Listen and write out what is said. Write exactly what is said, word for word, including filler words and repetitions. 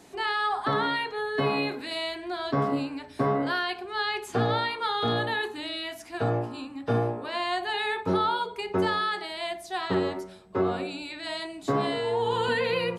Now I believe in looking like my time on earth is cooking, whether polka dotted stripes or even cherry